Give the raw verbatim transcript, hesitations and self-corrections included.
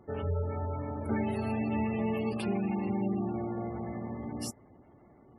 breaking.